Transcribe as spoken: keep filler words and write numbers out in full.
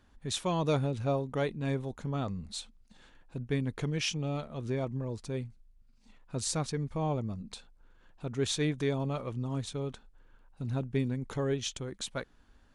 His father had held great naval commands, had been a commissioner of the Admiralty, had sat in Parliament, had received the honour of knighthood, and had been encouraged to expect